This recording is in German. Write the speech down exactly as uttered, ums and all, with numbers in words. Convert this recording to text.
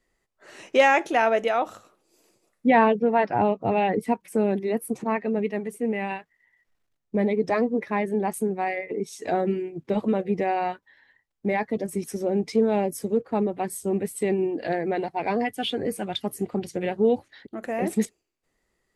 Ja, klar, bei dir auch. Ja, soweit auch. Aber ich habe so die letzten Tage immer wieder ein bisschen mehr meine Gedanken kreisen lassen, weil ich ähm, doch immer wieder merke, dass ich zu so einem Thema zurückkomme, was so ein bisschen äh, in meiner Vergangenheit zwar schon ist, aber trotzdem kommt es mal wieder hoch. Und Okay. es